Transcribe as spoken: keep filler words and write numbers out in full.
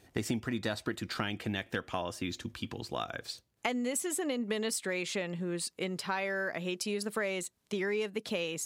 They seem pretty desperate to try and connect their policies to people's lives. And this is an administration whose entire, I hate to use the phrase, theory of the case